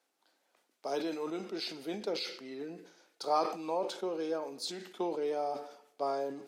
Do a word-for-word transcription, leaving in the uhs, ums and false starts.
Bei den Olympischen Winterspielen traten Nordkorea und Südkorea beim